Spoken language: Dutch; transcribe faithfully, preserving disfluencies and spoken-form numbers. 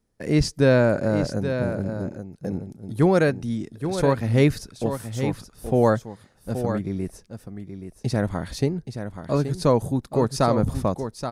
is de, uh, is een, de een, een, een, een, een jongere die jongere zorgen heeft zorgen of heeft voor, voor een familielid, een familielid in zijn of haar gezin. In zijn of haar gezin. Als ik het zo goed kort samen heb gevat.